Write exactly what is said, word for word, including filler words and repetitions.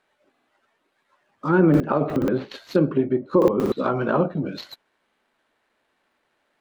I'm an alchemist simply because I'm an alchemist.